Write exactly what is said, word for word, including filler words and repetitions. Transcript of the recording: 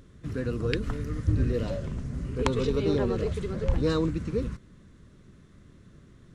pedal गयो त्यो लिएर आयो पेडल गरेको त यहाँ आउने बित्तिकै